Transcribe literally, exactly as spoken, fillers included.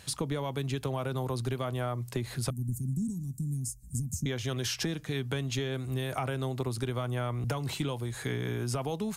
Biała będzie tą areną rozgrywania tych zawodów enduro, natomiast zaprzyjaźniony Szczyrk będzie areną do rozgrywania downhillowych zawodów.